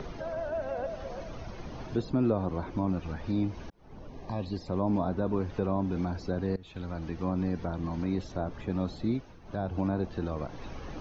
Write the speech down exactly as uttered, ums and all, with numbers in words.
بسم الله الرحمن الرحیم. عرض سلام و ادب و احترام به محضر شنوندگان برنامه سبکشناسی در هنر تلاوت.